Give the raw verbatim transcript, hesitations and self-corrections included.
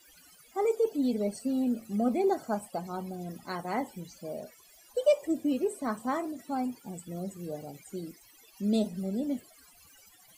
حالا که پیر بشیم مدل خواسته هامون عوض میشه. دیگه تو پیری سفر میخوایم از نوع زیارتی، مهمونی میخوایم.